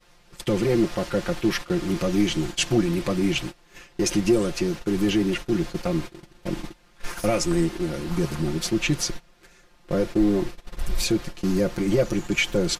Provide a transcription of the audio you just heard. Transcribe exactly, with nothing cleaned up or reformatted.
в то время, пока катушка неподвижна, шпуля неподвижна. Если делать при движении шпули, то там, там разные беды могут случиться. Поэтому все-таки я, я предпочитаю